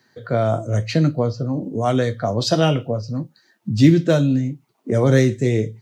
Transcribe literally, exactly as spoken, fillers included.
యొక్క రక్షణ కోసం, వాళ్ళ యొక్క అవసరాల కోసం జీవితాలని ఎవరైతే